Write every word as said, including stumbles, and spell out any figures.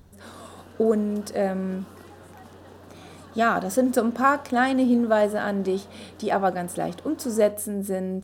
Und ähm, ja, das sind so ein paar kleine Hinweise an dich, die aber ganz leicht umzusetzen sind.